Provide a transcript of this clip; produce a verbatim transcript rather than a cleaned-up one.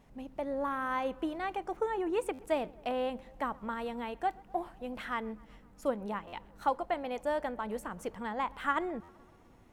ไม่เป็นไรปีหน้าแกก็เพิ่งอายุยี่สิบเจ็ดเองกลับมายังไงก็โอ้ยังทันส่วนใหญ่อะเขาก็เป็นเมเนเจอร์กันตอนอายุสามสิบทั้งนั้นแหละทัน